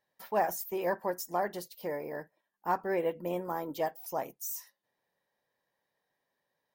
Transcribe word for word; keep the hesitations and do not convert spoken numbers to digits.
Southwest, the airport's largest carrier, operated mainline jet flights.